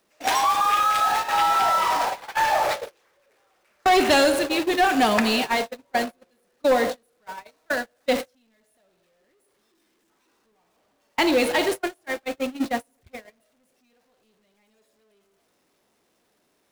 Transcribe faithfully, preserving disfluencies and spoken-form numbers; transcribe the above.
For those of you who don't know me, I've been friends with this gorgeous bride for fifteen or so years. Anyways, I just want to start by thanking Jessica